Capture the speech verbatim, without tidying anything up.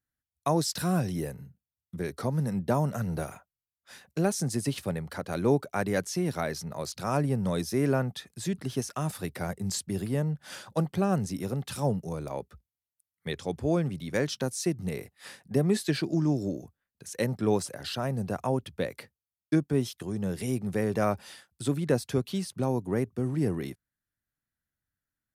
Australien. Willkommen in Down Under. Lassen Sie sich von dem Katalog A D A C-Reisen Australien, Neuseeland, südliches Afrika inspirieren und planen Sie Ihren Traumurlaub. Metropolen wie die Weltstadt Sydney, der mystische Uluru, das endlos erscheinende Outback, üppig grüne Regenwälder sowie das türkisblaue Great Barrier Reef